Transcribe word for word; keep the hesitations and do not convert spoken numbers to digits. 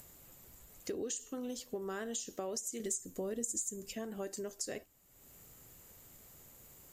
Der ursprünglich romanische Baustil des Gebäudes ist im Kern heute noch zu erkennen.